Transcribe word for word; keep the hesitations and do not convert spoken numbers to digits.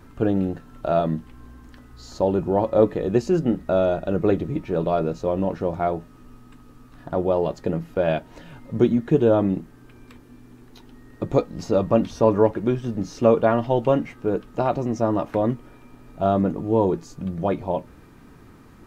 putting um, solid rock. Okay, this isn't uh, an ablative heat shield either, so I'm not sure how how well that's going to fare. But you could um, put a bunch of solid rocket boosters and slow it down a whole bunch, but that doesn't sound that fun. Um, and whoa, it's white hot.